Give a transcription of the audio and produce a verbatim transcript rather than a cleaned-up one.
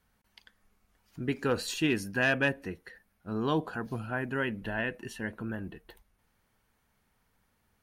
Because she is diabetic, a low carbohydrate diet is recommended.